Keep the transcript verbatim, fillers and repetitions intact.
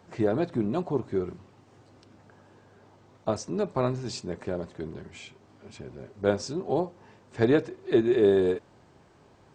Kıyamet gününden korkuyorum. Aslında parantez içinde kıyamet günü demiş şeyde. Ben sizin o feryat e, e,